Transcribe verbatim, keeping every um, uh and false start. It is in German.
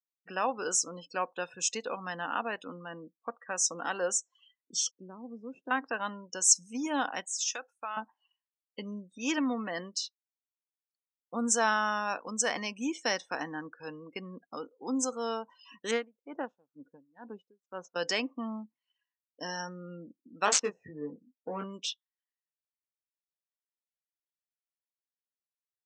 glaube es, und ich glaube, dafür steht auch meine Arbeit und mein Podcast und alles. Ich glaube so stark daran, dass wir als Schöpfer in jedem Moment unser, unser Energiefeld verändern können, gen- unsere Realität erschaffen können, ja, durch das, was wir denken, ähm, was wir fühlen. Und